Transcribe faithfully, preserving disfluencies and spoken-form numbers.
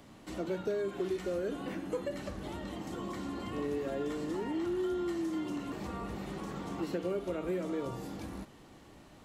Acá está el culito, ¿eh? Y ahí... Y se come por arriba, amigos.